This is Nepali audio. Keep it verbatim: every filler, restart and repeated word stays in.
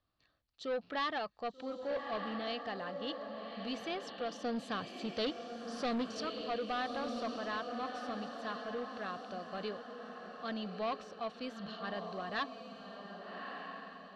चोपडा र कपुरको अभिनयका लागि विशेष प्रशंसासितै समीक्षकहरूबाट सकारात्मक समीक्षाहरू प्राप्त गर्यो अनि बक्स अफिस भारतद्वारा